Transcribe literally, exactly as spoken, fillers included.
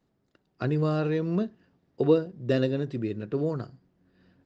අනිවාර්යයෙන්ම ඔබ දැනගෙන තිබෙන්නට ඕන.